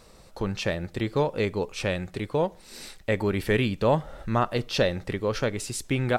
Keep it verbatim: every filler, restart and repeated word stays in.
concentrico, egocentrico, ego riferito, ma eccentrico, cioè che si spinga